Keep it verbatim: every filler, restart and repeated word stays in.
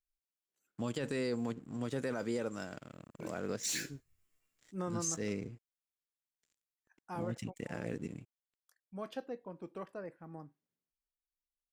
Móchate, mo- móchate la pierna o algo así. No, No no, no. sé. A ver, Móchate, a como ver, dime. móchate con tu torta de jamón.